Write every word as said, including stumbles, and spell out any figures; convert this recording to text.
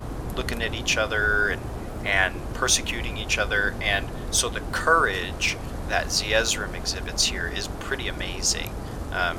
looking at each other and and persecuting each other, and so the courage that Zeezrom exhibits here is pretty amazing. Um,